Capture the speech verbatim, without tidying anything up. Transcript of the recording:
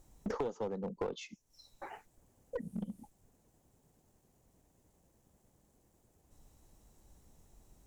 特色的那种歌曲。